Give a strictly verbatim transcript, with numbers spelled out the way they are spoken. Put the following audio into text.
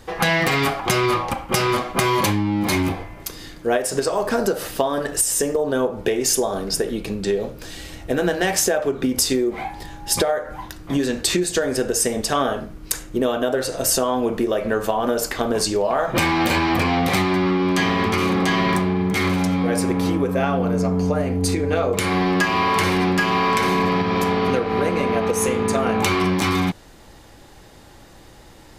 Right? So there's all kinds of fun single note bass lines that you can do. And then the next step would be to start using two strings at the same time. You know, another a song would be like Nirvana's Come As You Are. Right, so the key with that one is I'm playing two notes and they're ringing at the same time.